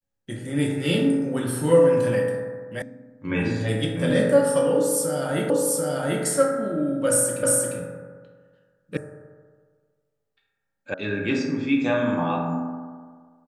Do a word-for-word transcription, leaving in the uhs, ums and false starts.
اتنين اتنين والفور من تلاتة. اللي ماشي هيجيب ماشي. تلاتة خلاص هيبص هيكسب وبس كده بس كده. الجسم فيه كام عظمة؟